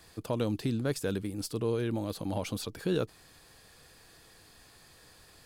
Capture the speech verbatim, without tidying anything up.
Jag talar om tillväxt eller vinst och då är det många som har som strategi att